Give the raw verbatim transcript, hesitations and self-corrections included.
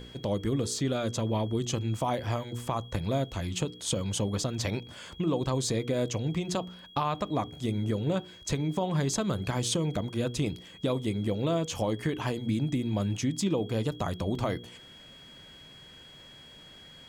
代表律師咧就話會盡快向法庭咧提出上訴嘅申請。咁路透社嘅總編輯阿德勒形容咧情況係新聞界傷感嘅一天，又形容咧裁決係緬甸民主之路嘅一大倒退。